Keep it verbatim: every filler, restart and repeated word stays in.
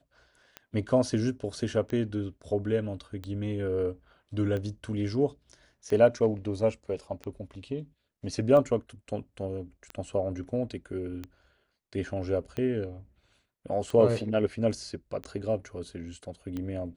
Mais quand c'est juste pour s'échapper de problèmes, entre guillemets, euh, de la vie de tous les jours, c'est là, tu vois, où le dosage peut être un peu compliqué. Mais c'est bien, tu vois, que tu t'en t'en- tu t'en sois rendu compte et que tu échangé après. euh. En soi, au Ouais. final, au final, c'est pas très grave, tu vois, c'est juste, entre guillemets, un